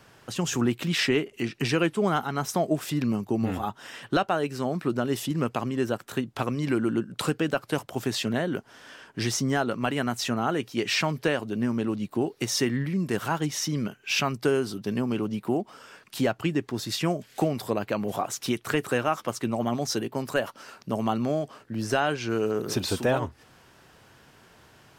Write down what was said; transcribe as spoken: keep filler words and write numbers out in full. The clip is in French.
sur les clichés, et je retourne un instant au film Gomorrah. Mmh. Là, par exemple, dans les films, parmi les actrices, parmi le, le, le très peu d'acteurs professionnels, je signale Maria Nazionale, qui est chanteur de Neo Melodico, et c'est l'une des rarissimes chanteuses de Neo Melodico qui a pris des positions contre la Camorra, ce qui est très très rare parce que normalement c'est le contraire. Normalement, l'usage... Euh, c'est de se taire.